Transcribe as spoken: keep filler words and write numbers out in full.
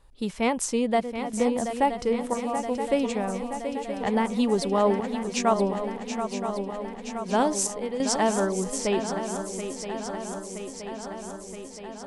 He fancied that it had been effective for Phaedro, and that he was well worth trouble. Thus it is ever with Satan.